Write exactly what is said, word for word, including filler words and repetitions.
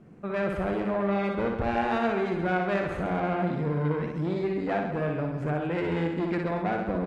Versailles, non loin de Paris, à Versailles, il y a de longues allées, digue dans ma